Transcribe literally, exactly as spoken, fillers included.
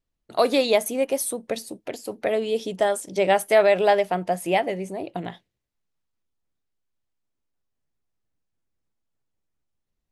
Oye, y así de que súper, súper, súper viejitas, ¿llegaste a ver la de fantasía de Disney o no?